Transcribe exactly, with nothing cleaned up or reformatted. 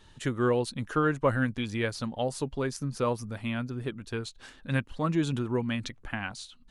Two girls, encouraged by her enthusiasm, also place themselves in the hands of the hypnotist, and it plunges into the romantic past.